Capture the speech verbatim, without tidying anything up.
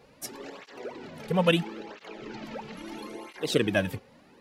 Come on, buddy. That should have been done.